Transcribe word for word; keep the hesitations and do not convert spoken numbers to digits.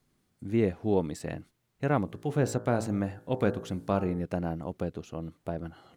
Vie huomiseen. Ja Raamattu Puheessa pääsemme opetuksen pariin ja tänään opetus on päivän